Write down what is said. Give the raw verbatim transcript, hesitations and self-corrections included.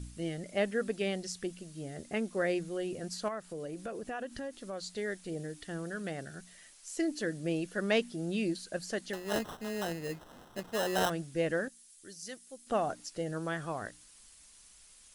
Then Edra began to speak again, and gravely and sorrowfully, but without a touch of austerity in her tone or manner, censured me for making use of such a irrational language, and for allowing bitter, resentful thoughts to enter my heart.